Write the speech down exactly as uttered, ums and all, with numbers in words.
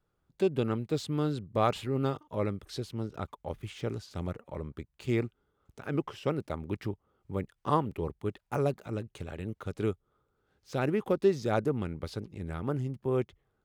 تہٕ دُنمتس منٛز بارسلونا اولمپکسس منٛز اکھ آفیشل سمر اولمپک کھیل تہٕ امیُک سۄنہٕ تمغہٕ چھُ وۄنۍ عام طور پٲٹھۍ الگ الگ کھلاڑٮ۪ن خٲطرٕ ساروِی کھۄتہٕ زیادٕ من پسند انعامن ہٕنٛدۍ پٲٹھۍ۔